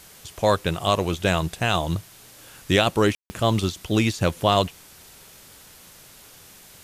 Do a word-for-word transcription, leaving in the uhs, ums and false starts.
is parked in Ottawa's downtown. The operation comes as police have filed